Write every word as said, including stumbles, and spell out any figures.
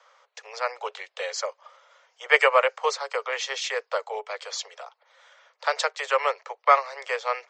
등산곳 일대에서 이백여 발의 포사격을 실시했다고 밝혔습니다. 탄착 지점은 북방 한계선